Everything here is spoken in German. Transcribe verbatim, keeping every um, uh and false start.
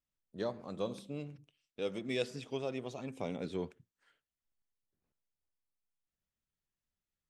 Ja, ansonsten, ja, wird mir jetzt nicht großartig was einfallen. Also,